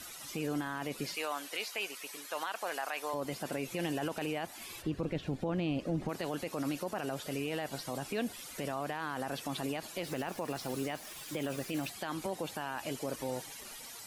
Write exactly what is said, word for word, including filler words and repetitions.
Ha sido una decisión triste y difícil tomar por el arraigo de esta tradición en la localidad y porque supone un fuerte golpe económico para la hostelería y la restauración, pero ahora la responsabilidad es velar por la seguridad de los vecinos. Tampoco está el cuerpo